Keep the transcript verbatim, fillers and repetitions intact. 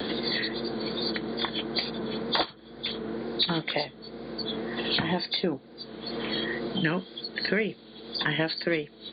Okay. I have two. Nope, three. I have three.